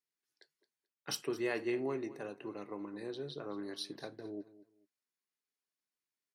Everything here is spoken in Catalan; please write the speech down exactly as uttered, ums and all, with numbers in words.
Estudià llengua i literatura romaneses a la Universitat de Buc.